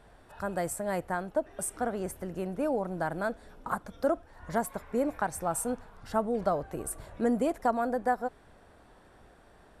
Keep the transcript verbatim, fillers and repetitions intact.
Қандай сыңай танытып, ысқырық естілгенде орындарынан атып тұрып, жастықпен қарсыласын шабуылдауы тиіс. Міндет командадағы